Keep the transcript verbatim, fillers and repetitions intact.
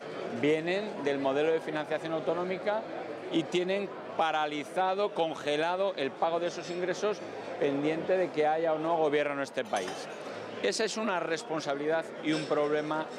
Vienen del modelo de financiación autonómica y tienen paralizado, congelado el pago de esos ingresos pendiente de que haya o no gobierno en este país. Esa es una responsabilidad y un problema